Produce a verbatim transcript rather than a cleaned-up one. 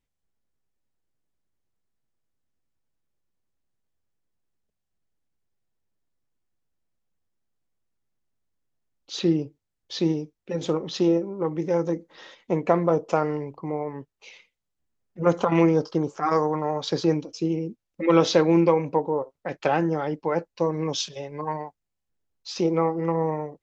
Sí, sí, pienso, sí, los vídeos de, en Canva están como, no están muy optimizados, no se siente así, como los segundos un poco extraños ahí puestos, no sé, no, sí, no, no.